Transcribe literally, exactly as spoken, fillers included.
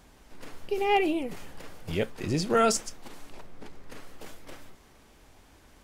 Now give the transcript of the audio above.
Get out of here. Yep, this is Rust.